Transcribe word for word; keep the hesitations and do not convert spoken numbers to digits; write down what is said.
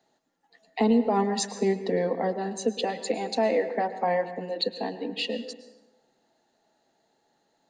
Any bombers cleared through are then subject to anti-aircraft fire from the defending ships.